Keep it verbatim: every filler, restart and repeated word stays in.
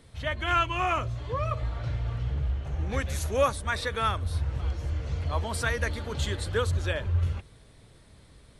Chegamos! Com muito esforço, mas chegamos. Nós vamos sair daqui com o título, se Deus quiser.